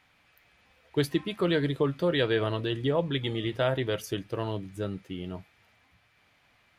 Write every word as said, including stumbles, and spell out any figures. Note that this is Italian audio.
Questi piccoli agricoltori avevano degli obblighi militari verso il trono bizantino.